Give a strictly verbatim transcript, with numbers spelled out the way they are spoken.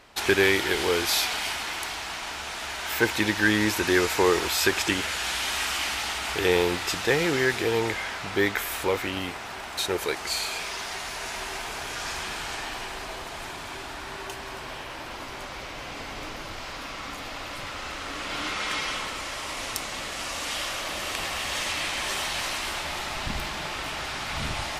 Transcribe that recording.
Today it was fifty degrees, the day before it was sixty. And today we are getting big fluffy snowflakes.